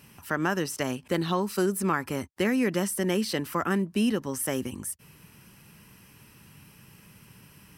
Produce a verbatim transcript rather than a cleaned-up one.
For Mother's Day, then Whole Foods Market. They're your destination for unbeatable savings.